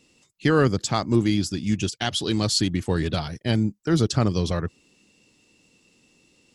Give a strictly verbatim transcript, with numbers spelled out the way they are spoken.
here are the top movies that you just absolutely must see before you die. And there's a ton of those articles.